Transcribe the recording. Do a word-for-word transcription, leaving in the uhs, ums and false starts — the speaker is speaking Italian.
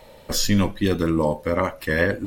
Parsinopia dell'opera, che è